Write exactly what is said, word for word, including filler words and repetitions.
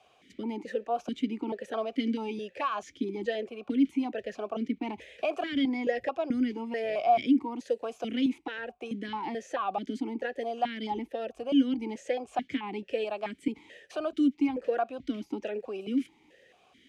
Rispondenti sul posto ci dicono che stanno mettendo i caschi gli agenti di polizia perché sono pronti per entrare nel capannone dove è in corso questo rave party da eh, sabato. Sono entrate nell'area le forze dell'ordine senza cariche, i ragazzi sono tutti ancora piuttosto tranquilli.